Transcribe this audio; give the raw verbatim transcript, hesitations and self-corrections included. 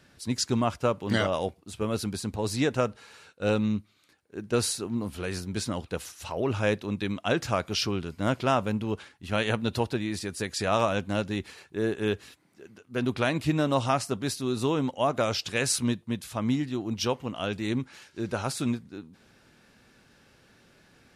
nichts gemacht habe und ja. da auch Spermas ein bisschen pausiert hat. Ähm, das und vielleicht ist es ein bisschen auch der Faulheit und dem Alltag geschuldet. Na klar, wenn du, ich, ich habe eine Tochter, die ist jetzt sechs Jahre alt, ne, die äh, äh, wenn du Kleinkinder noch hast, da bist du so im Orga-Stress mit mit Familie und Job und all dem, äh, da hast du nicht, äh,